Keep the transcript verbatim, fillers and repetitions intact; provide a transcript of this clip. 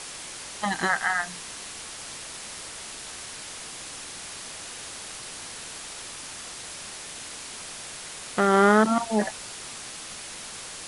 อ่าอ่าอ่าอ่า